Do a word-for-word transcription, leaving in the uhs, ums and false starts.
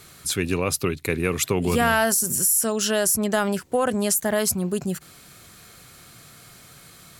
свои дела, строить карьеру, что угодно? Я с, с, уже с недавних пор не стараюсь не быть ни в...